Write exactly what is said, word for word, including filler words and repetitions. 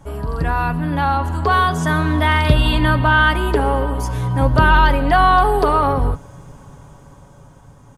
They would have enough the world someday. Nobody knows, nobody knows.